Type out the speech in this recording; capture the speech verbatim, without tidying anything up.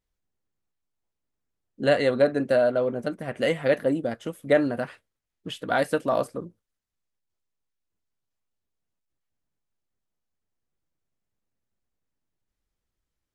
لا يا بجد، انت لو نزلت هتلاقي حاجات غريبة، هتشوف جنة تحت، مش تبقى عايز تطلع اصلا.